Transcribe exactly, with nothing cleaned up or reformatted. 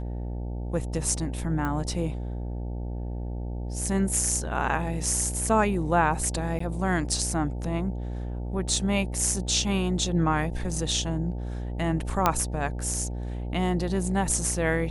with distant formality. Since I saw you last, I have learnt something which makes a change in my position and prospects, and it is necessary